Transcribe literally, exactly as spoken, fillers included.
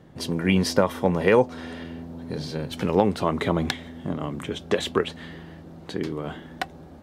some green stuff on the hill, because uh, it's been a long time coming and I'm just desperate to uh,